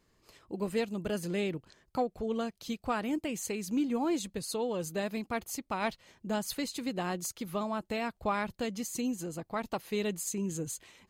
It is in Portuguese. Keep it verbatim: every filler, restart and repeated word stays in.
O governo brasileiro calcula que quarenta e seis milhões de pessoas devem participar das festividades que vão até a quarta de cinzas, a quarta-feira de cinzas,